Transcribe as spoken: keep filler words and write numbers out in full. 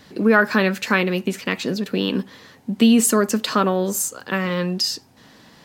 We are kind of trying to make these connections between these sorts of tunnels and